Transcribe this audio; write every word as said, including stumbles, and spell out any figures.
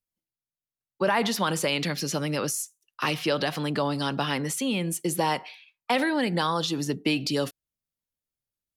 what I just want to say in terms of something that was, I feel, definitely going on behind the scenes is that everyone acknowledged it was a big deal